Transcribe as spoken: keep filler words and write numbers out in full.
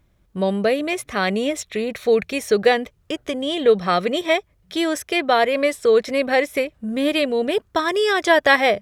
मुंबई में स्थानीय street food की सुगंध इतनी लुभावनी है कि उसके बारे में सोचने भर से मेरे मुँह में पानी आ जाता है।